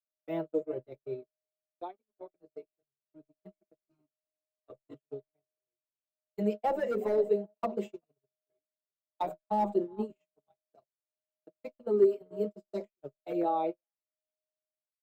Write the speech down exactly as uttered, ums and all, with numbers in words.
spans over a decade, guiding organizations through the intricacies of digital transformation. In the ever-evolving publishing industry, I've carved a niche for myself, particularly in the intersection of A I,